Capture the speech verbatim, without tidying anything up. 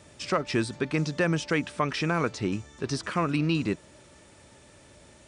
structures begin to demonstrate functionality that is currently needed.